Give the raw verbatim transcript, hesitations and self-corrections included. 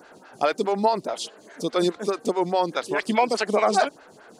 Ale to był montaż. To, to, nie, to, to był montaż. Jaki montaż, jak to ważny?